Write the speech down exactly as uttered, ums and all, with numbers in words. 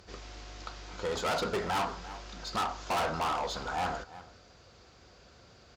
Okay, so that's a big mountain. It's not five miles in diameter.